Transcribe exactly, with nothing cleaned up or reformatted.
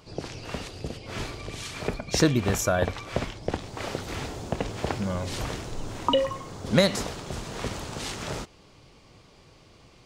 Should be this side. No. Mint!